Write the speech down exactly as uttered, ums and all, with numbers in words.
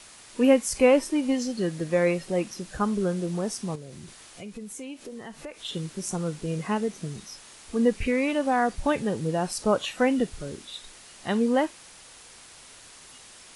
We had scarcely visited the various lakes of Cumberland and Westmoreland, and conceived an affection for some of the inhabitants, when the period of our appointment with our Scotch friend approached, and we left